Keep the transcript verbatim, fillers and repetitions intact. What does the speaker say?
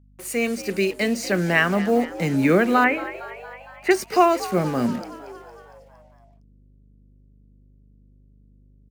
seems to be insurmountable in your life, just pause for a moment.